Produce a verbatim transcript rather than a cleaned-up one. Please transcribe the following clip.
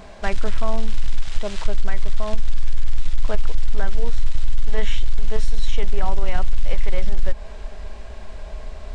microphone, double click microphone, click levels. This sh this is, should be all the way up. If it isn't, then